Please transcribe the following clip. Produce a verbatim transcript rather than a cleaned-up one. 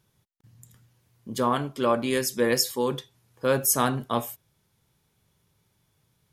John Claudius Beresford, third son of